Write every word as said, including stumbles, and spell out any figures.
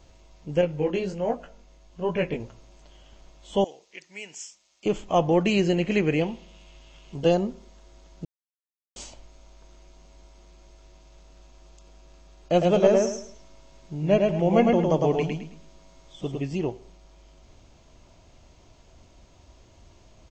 that body is not rotating. So it means if a body is in equilibrium, then as well as net moment of the body should be zero.